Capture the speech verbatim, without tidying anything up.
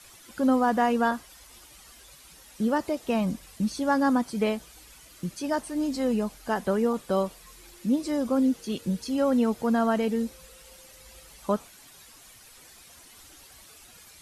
服の話題は、岩手県西和賀町でいちがつにじゅうよっか土曜とにじゅうごにち日曜に行われる